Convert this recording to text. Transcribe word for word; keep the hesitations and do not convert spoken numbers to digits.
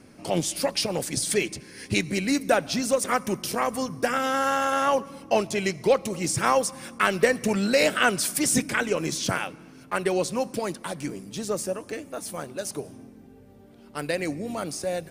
construction of his faith. He believed that Jesus had to travel down until he got to his house and then to lay hands physically on his child. And there was no point arguing. Jesus said, okay, that's fine, let's go. And then a woman said,